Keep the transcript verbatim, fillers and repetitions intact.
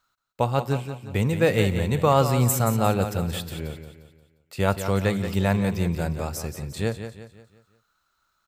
Bahadır, beni ve Eymen'i bazı insanlarla tanıştırıyor. Tiyatroyla ilgilenmediğimden bahsedince,